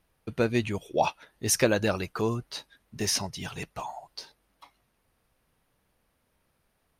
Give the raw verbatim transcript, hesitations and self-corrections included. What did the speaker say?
Le pavé du roi escaladèrent les côtes, descendirent les pentes.